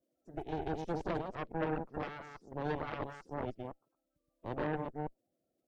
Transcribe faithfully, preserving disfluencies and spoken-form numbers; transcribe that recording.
it's just like upload class layouts, like, and then